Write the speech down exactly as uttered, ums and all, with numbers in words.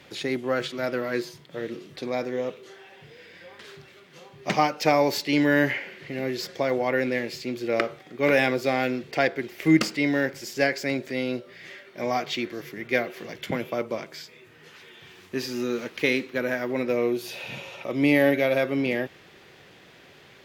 the shave brush, latherize or to lather up. A hot towel steamer, you know, just apply water in there and it steams it up. Go to Amazon, type in food steamer. It's the exact same thing, and a lot cheaper for you get it for like twenty-five bucks. This is a, a cape, gotta have one of those. A mirror, gotta have a mirror.